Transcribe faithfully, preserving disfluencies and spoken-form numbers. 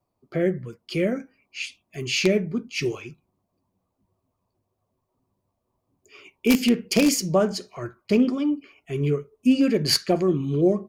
prepared with care and shared with joy. If your taste buds are tingling and you're eager to discover more